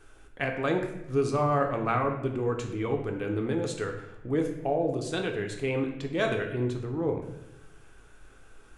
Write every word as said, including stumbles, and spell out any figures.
At length the Tsar allowed the door to be opened, and the minister, with all the senators, came together into the room.